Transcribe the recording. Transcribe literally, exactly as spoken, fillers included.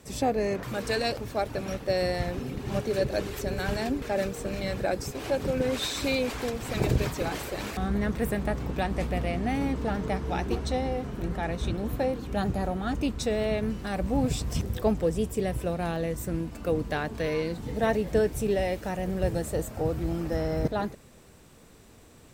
Are măgele cu foarte multe motive tradiționale care îmi sunt mie dragi sufletului și cu semiprețioase. Ne-am prezentat cu plante perene, plante acvatice, din care și nuferi, plante aromatice, arbuști. Compozițiile florale sunt căutate, raritățile care nu le găsesc oriunde. Plante